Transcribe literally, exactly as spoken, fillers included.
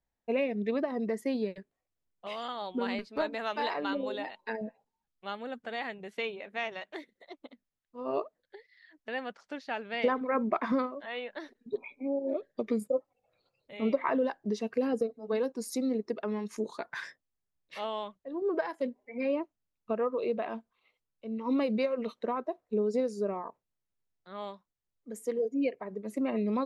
كلام، دي بيضة هندسية. اه، ما من هيش ما باب معمولة بقى اللي معمولة لأ. معمولة بطريقة هندسية فعلا. اه. طريقة ما تخطرش على لا البال. مربع. ايوه. آه، بالظبط. ايه. ممدوح قالوا لا، دي شكلها زي الموبايلات الصين اللي بتبقى منفوخة. اه. المهم بقى في النهاية قرروا ايه بقى، ان هم يبيعوا الاختراع ده لوزير الزراعة. اه. بس الوزير بعد ما سمع ان